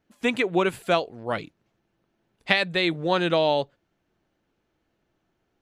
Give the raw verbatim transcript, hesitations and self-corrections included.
think it would have felt right had they won it all